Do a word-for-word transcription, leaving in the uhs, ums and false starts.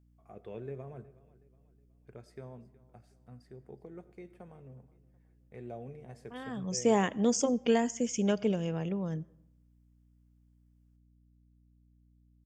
A todos les va mal, pero ha sido, has- han sido pocos los que he hecho a mano en la uni, a Ah, excepción o de... sea, no son clases, sino que los evalúan.